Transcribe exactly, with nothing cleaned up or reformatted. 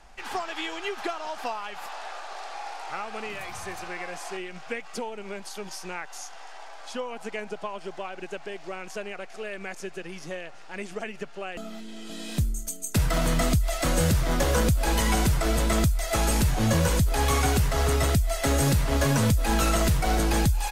in front of you, and you've got all five. How many aces are we going to see in big tournaments from Snax? Sure, it's against a partial bye, but it's a big round, sending out a clear message that he's here and he's ready to play.